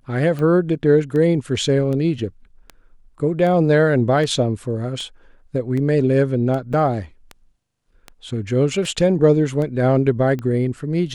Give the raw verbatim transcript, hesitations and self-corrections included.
I have heard that there is grain for sale in Egypt. Go down there and buy some for us, that we may live and not die." So Joseph's ten brothers went down to buy grain from Egypt.